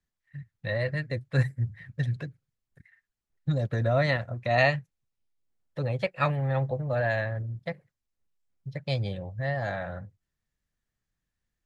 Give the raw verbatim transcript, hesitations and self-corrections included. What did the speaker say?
Để thế thì tôi, tôi, tôi, là từ đó nha. Ok, tôi nghĩ chắc ông ông cũng gọi là chắc chắc nghe nhiều thế là